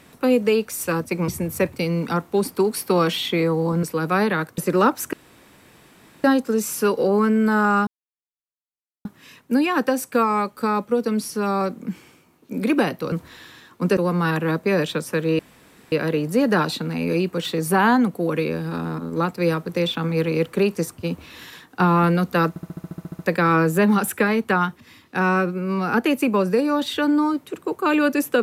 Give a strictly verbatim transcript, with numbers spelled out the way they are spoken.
Paidīgs, cik mēs septiņi ar pus tūkstoši un lai vairāk. Tas ir labs skaitlis un, nu jā, tas, kā, kā protams, gribētu. Un tad tomēr pievēršas arī, arī dziedāšanai, jo īpaši zēnu kori Latvijā patiešām ir, ir kritiski, nu tā, tā kā zemā skaitā. Attiecībā uz dejošanu, tur kaut kā ļoti stāv.